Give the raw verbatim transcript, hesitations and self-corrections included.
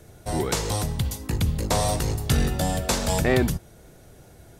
wood. And